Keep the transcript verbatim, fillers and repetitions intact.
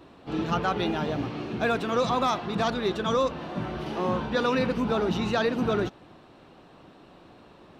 ဟာတာပညာရမှာအဲ့တော့ကျွန်တော်တို့အောက်ကမိသားစုတွေကျွန်တော်တို့ဟိုပြက်လုံးလေးတစ်ခုပြောလို့ရည်စရာလေးတစ်ခုပြောလို့